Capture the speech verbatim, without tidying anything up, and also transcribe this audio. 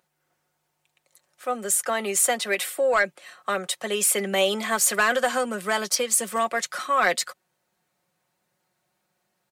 From the Sky News Centre at four, armed police in Maine have surrounded the home of relatives of Robert Card.